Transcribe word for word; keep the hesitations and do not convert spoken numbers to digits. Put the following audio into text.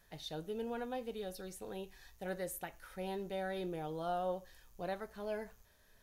I showed them in one of my videos recently that are this like cranberry, merlot, whatever color.